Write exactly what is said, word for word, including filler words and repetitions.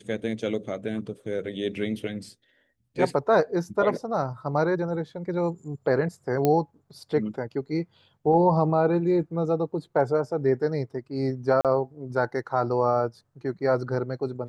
कहते हैं चलो खाते हैं, तो फिर ये ड्रिंक्स व्रिंक्स क्या जिस पता है, इस तरफ से ना हमारे जनरेशन के जो पेरेंट्स थे वो स्ट्रिक्ट थे, क्योंकि वो हमारे लिए इतना ज्यादा कुछ पैसा वैसा देते नहीं थे कि जाओ जाके खा लो आज, क्योंकि आज घर में कुछ